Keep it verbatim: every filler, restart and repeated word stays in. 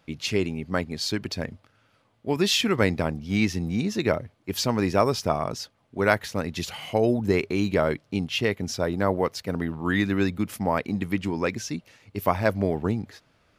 you're cheating, you're making a super team. Well, this should have been done years and years ago if some of these other stars would accidentally just hold their ego in check and say, you know what's going to be really, really good for my individual legacy if I have more rings.